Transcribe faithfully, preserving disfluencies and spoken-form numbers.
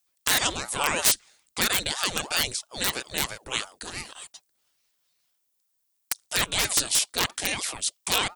Animal virus telling the human beings never, never blow God. That gives us God cares for us. God